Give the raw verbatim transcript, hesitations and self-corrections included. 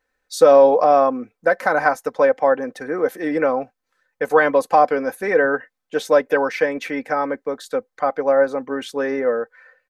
So um, that kind of has to play a part into too. If, you know, if Rambo's popular in the theater, just like there were Shang-Chi comic books to popularize on Bruce Lee, or